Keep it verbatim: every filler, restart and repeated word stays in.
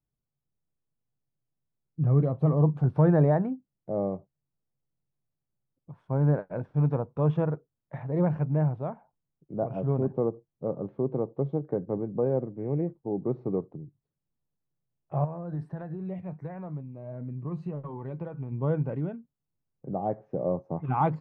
دوري ابطال اوروبا في الفاينل يعني. اه. فاينل ألفين وتلتاشر احنا تقريبا خدناها صح. لا، برشلونة. ألفين وتلاتة آه، ألفين وتلتاشر كانت ما بين بايرن ميونخ وبروسيا دورتموند. اه دي السنة دي اللي احنا طلعنا من من بروسيا، وريال طلعت من بايرن تقريبا. العكس، اه صح. العكس.